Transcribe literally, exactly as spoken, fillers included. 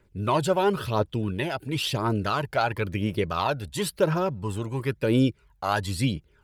نوجوان خاتون نے اپنی شاندار کارکردگی کے بعد جس طرح بزرگوں کے تئیں عاجزی